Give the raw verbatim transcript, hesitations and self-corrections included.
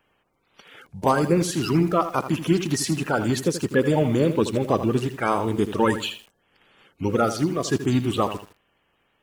Biden se junta a piquete de sindicalistas que pedem aumento às montadoras de carro em Detroit. No Brasil, na C P I dos autos